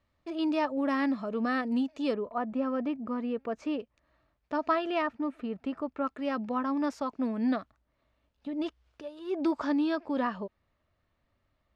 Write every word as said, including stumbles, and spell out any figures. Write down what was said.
Air India उडानहरूमा नीतिहरू अद्यावधिक गरिएपछि तपाईँले आफ्नो फिर्तीको प्रक्रिया बढाउन सक्नुहुन्न, यो निकै दुखनीय कुरा हो।